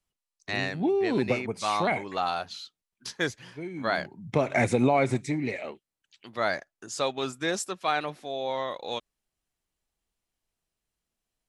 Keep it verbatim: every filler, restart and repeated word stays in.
and Woo, Bimini Bon Boulage. Right. But as Eliza Doolittle. Right. So was this the final four or